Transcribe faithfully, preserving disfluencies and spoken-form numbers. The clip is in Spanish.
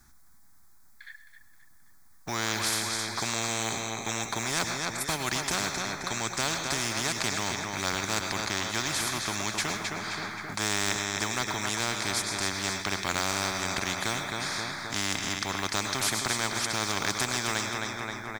Pues como, como comida favorita, como tal, te diría que no, la verdad, porque yo disfruto mucho de, de una comida que esté bien preparada, bien rica, y, y por lo tanto siempre me ha gustado, he tenido la